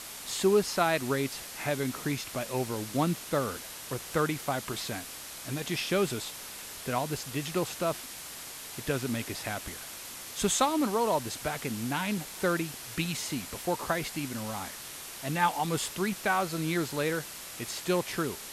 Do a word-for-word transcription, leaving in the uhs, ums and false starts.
suicide rates have increased by over one-third, or thirty-five percent. And that just shows us that all this digital stuff, it doesn't make us happier. So Solomon wrote all this back in nine thirty B C, before Christ even arrived. And now, almost three thousand years later, it's still true.